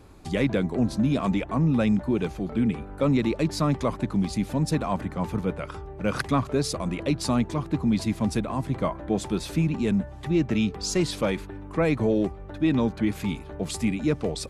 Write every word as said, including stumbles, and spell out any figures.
Jy dink ons nie aan die aanlyn kode voldoen nie, kan jy die Uitsaai Klagtekommissie van Suid-Afrika verwittig. Rig klagtes aan die Uitsaai Klagtekommissie van Suid-Afrika, posbus vier een twee drie ses vyf, Craig Hall twee nul twee vier of stuur 'n e-pos